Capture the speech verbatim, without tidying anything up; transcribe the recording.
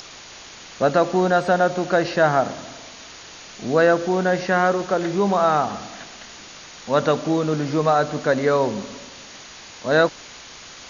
فتكون سنة كالشهر، ويكون الشهر كالجمعة، وتكون الجمعة كاليوم، ويكون